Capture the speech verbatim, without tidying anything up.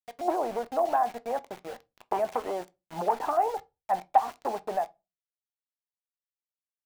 And really, there's no magic answer here. The answer is more time and faster within that